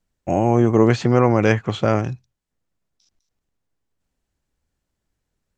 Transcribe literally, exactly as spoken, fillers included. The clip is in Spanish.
Oh, yo creo que sí me lo merezco, ¿sabes?